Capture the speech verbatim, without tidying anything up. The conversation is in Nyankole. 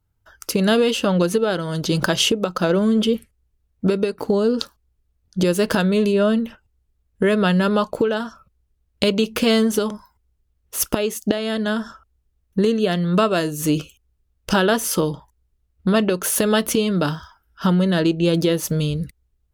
Twine abeshongozi barungi nka Sheebah Karungi, Bebe Cool, Jose Chameleone, Rema Namakula, Eddie Kenzo, Spice Diana, Lilian Mbabazi, Pallaso, Maddox Sematimba hamwe na Lydia Jasmine.